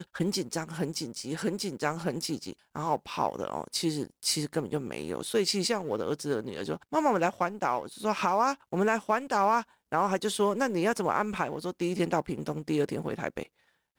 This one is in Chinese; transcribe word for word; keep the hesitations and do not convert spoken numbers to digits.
很紧张、很紧急、很紧张、很紧急，然后跑的哦，其实其实根本就没有。所以其实像我的儿子的女儿就说：“妈妈，我们来环岛。”我就说：“好啊，我们来环岛啊。”然后他就说：“那你要怎么安排？”我说：“第一天到屏东，第二天回台北。”